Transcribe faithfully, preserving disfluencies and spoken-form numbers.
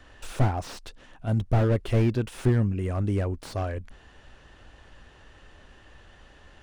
fast and barricaded firmly on the outside.